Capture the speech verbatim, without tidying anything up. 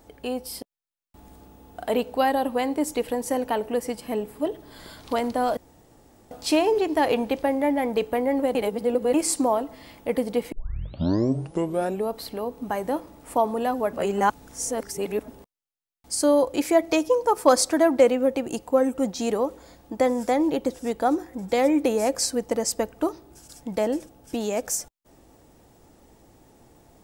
is required, or when this differential calculus is helpful, when the change in the independent and dependent variable is very small, it is difficult the value of slope by the formula what Euler succeeded. So, if you are taking the first order derivative equal to zero, then then it is become del dx with respect to del px.